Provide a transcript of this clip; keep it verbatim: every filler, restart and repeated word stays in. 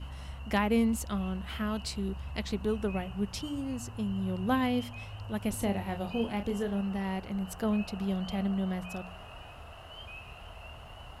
guidance on how to actually build the right routines in your life. Like I said, I have a whole episode on that, and it's going to be on tandem nomads dot com.